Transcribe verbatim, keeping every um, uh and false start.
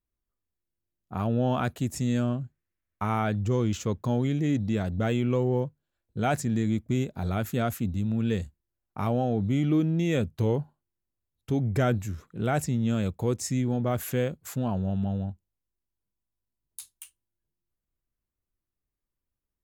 àwọn akitiyan Àjọ Ìṣọ̀kan Orílẹ̀-èdè Àgbáyé lọ́wọ́ láti lè rí pé àlàáfíà fìdí múlẹ̀. Àwọn òbí ló ní ẹ̀tọ́ tó ga jù láti yan ẹ̀kọ́ tí wọ́n bá fẹ́ fún àwọn ọmọ wọn.